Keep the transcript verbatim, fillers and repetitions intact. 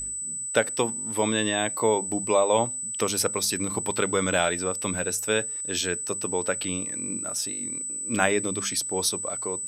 Tak to vo mne nejako bublalo, to, že sa proste jednoducho potrebujem realizovať v tom herectve, že toto bol taký asi najjednoduchší spôsob, ako